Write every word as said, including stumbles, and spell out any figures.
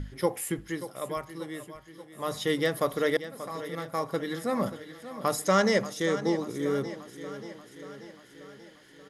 çok sürpriz, çok abartılı bir şey gel fatura gel altından kalkabiliriz ama hastane şey, bu e,